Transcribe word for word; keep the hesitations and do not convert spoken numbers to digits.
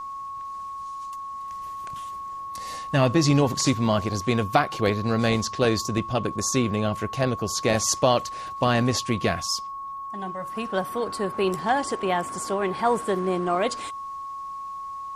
Now, a busy Norfolk supermarket has been evacuated and remains closed to the public this evening after a chemical scare sparked by a mystery gas. A number of people are thought to have been hurt at the Asda store in Helsden near Norwich.